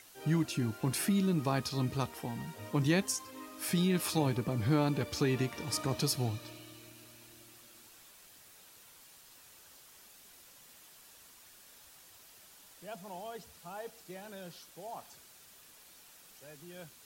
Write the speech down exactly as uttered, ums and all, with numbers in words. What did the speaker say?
YouTube und vielen weiteren Plattformen. Und jetzt viel Freude beim Hören der Predigt aus Gottes Wort. Wer von euch treibt gerne Sport? Seid ihr